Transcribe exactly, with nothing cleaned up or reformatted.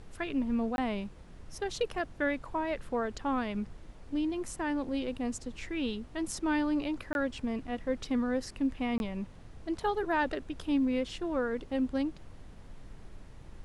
frighten him away, so she kept very quiet for a time, leaning silently against a tree and smiling encouragement at her timorous companion, until the rabbit became reassured and blinked